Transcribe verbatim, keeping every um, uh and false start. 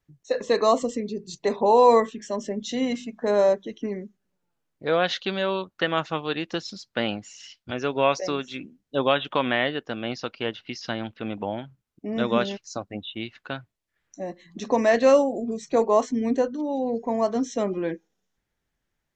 Você gosta assim de, de terror, ficção científica? Que que Eu acho que meu tema favorito é suspense, mas eu gosto pensa? de eu gosto de comédia também, só que é difícil sair um filme bom. Eu gosto de Uhum, ficção científica. é. De comédia, o- os que eu gosto muito é do com o Adam Sandler.